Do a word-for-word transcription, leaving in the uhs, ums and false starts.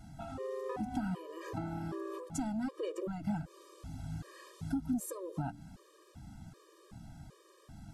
ตายแล้วจาน่าเกลียดจังเลยค่ะก็คุณสุกอะ